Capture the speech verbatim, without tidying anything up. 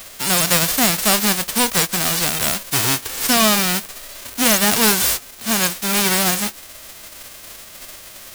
know what they were saying, so I was never told Greek when I was younger. Mm-hmm. So, um, yeah, that was kind of me realizing,